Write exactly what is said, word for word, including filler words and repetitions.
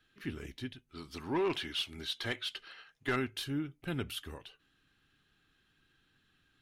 stipulated that the royalties from this text go to Penobscot.